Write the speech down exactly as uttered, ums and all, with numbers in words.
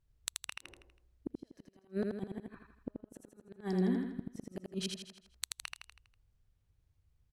munana.